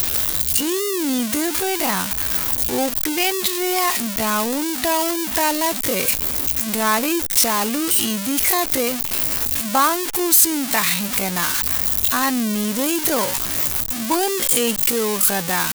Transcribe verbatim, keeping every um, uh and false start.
ᱤᱧ ᱧᱤᱫᱟᱹ ᱵᱮᱲᱟ ᱳᱠᱞᱮᱱᱰ ᱨᱮᱭᱟᱜ ᱰᱟᱣᱩᱱᱴᱟᱣᱩᱱ ᱛᱟᱞᱟᱛᱮ ᱜᱟᱹᱰᱤ ᱪᱟᱹᱞᱩ ᱤᱫᱤ ᱠᱟᱛᱮ ᱵᱟᱝ ᱠᱩᱥᱤᱧ ᱛᱟᱦᱮᱸ ᱠᱟᱱᱟ ᱟᱨ ᱱᱤᱨᱟᱹᱭ ᱫᱚ ᱵᱟᱹᱧ ᱟᱹᱭᱠᱟᱹᱣ ᱟᱠᱟᱫᱟ।